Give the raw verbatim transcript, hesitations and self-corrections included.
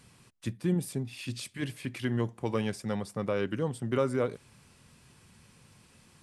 Ciddi misin? Hiçbir fikrim yok Polonya sinemasına dair biliyor musun? Biraz ya